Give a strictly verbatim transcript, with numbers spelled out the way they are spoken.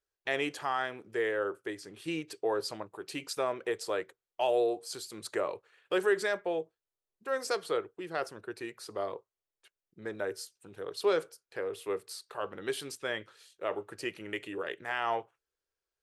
anytime they're facing heat or someone critiques them, it's like all systems go. Like, for example, during this episode, we've had some critiques about Midnights from Taylor Swift, Taylor Swift's carbon emissions thing. Uh, we're critiquing Nicki right now.